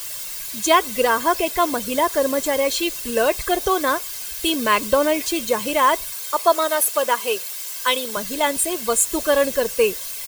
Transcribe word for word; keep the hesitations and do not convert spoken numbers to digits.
ज्यात ग्राहक एका महिला कर्मचाऱ्याशी फ्लर्ट करतो ना, ती मॅकडॉनल्डची जाहिरात अपमानास्पद आहे आणि महिलांचे वस्तुकरण करते.